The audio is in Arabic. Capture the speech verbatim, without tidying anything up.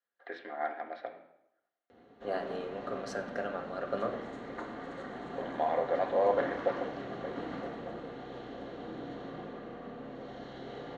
تسمع عنها مثلا؟ يعني ممكن مثلا نتكلم عن المهرجانات. المهرجانات اه بحبها.